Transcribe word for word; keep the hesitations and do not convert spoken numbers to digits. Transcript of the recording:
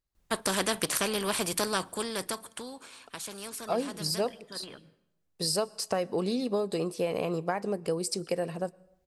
حط هدف بتخلي الواحد يطلع كل طاقته عشان يوصل اي للهدف ده بأي بالظبط. طريقة. بالظبط. طيب قولي لي برضه انت يعني يعني بعد ما اتجوزتي وكده الهدف